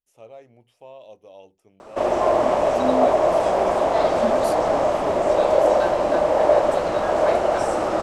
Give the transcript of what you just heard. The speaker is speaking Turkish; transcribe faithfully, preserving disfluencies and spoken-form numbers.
Saray Mutfağı adı altında.